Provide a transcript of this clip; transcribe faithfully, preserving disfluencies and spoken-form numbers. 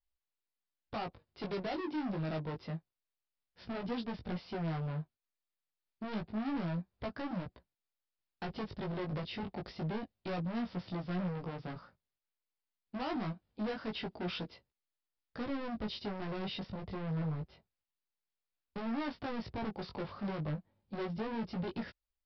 «Пап, тебе дали деньги на работе?» — с надеждой спросила она. «Нет, милая, пока нет». Отец привлек дочурку к себе и обнял со слезами на глазах. «Мама, я хочу кушать!» Кэролайн почти умоляюще смотрела на мать. «У меня осталось пару кусков хлеба, я сделаю тебе их